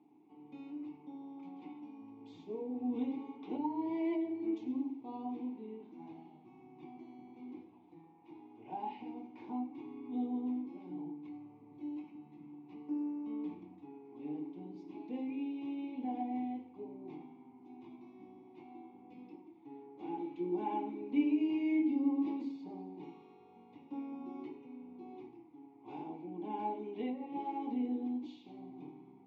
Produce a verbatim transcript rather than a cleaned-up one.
So inclined to fall behind, but I have come around. Where does the daylight go? Why do I need you so? Why won't I let it show?